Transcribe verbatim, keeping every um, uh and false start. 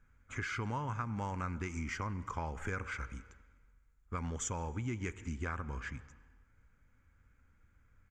که شما هم مانند ایشان کافر شوید و مساوی یکدیگر باشید.